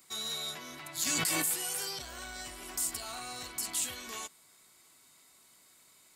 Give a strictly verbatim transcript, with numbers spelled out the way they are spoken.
You can feel the line start to tremble.